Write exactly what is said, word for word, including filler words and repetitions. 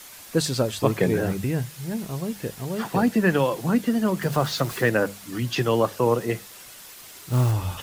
This is actually Fucking a great yeah. idea. Yeah, I like it. I like why it. Why do they not? Why do they not give us some kind of regional authority? Oh,